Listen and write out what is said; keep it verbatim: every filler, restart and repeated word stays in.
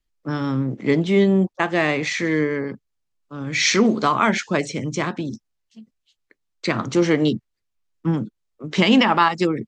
嗯，人均大概是嗯十五到二十块钱加币，这样就是你嗯便宜点儿吧，就是